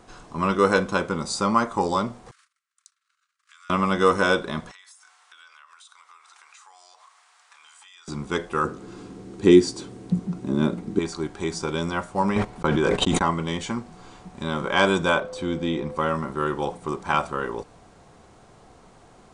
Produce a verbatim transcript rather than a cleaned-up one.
I'm going to go ahead and type in a semicolon, and then I'm going to go ahead and paste it in there. I'm just going to go to the control and V as in Victor, paste, and that basically paste that in there for me if I do that key combination. And I've added that to the environment variable for the path variable.